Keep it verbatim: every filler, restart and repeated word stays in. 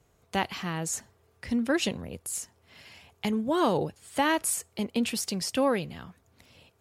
that has conversion rates. And whoa, that's an interesting story now.